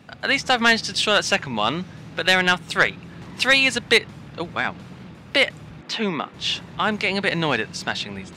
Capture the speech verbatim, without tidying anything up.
At least I've managed to destroy that second one, but there are now three. Three is a bit... oh wow. Bit too much. I'm getting a bit annoyed at smashing these